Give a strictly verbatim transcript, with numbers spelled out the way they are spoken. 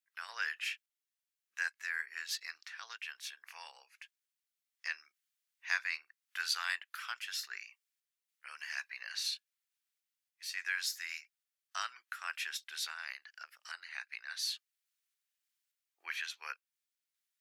acknowledge that there is intelligence involved in having designed consciously our own happiness. You see, there's the unconscious design of unhappiness, which is what